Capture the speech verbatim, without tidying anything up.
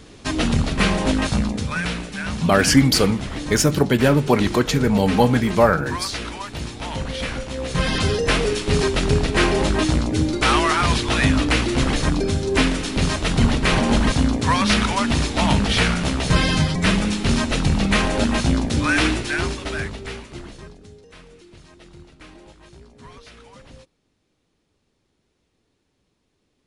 Bart Simpson es atropellado por el coche de Montgomery Burns.